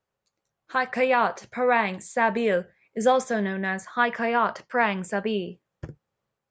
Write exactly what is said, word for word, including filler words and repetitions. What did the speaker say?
Hikayat Perang Sabil is also known as Hikayat Perang Sabi.